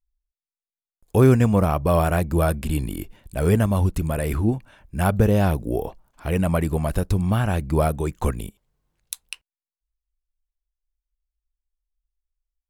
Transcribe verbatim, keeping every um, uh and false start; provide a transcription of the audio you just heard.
Ũyũ nĩ mũramba wa rangi wa ngirini na wĩna mahuti maraihu, na mbere yaguo harĩ na marigũ matatũ ma rangi wa ngoikoni.